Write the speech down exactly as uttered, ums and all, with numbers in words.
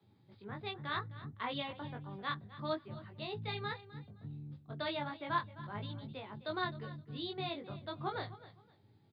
しませんか？ アイアイ パソコンが講師を派遣しちゃいます。お問い合わせは割りみてアットマーク ジーメールドットコム